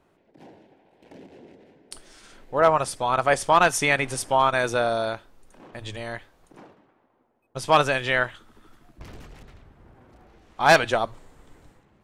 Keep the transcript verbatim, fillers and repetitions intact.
Where do I want to spawn? If I spawn at sea, I need to spawn as a engineer. Let's spawn as an engineer. I have a job.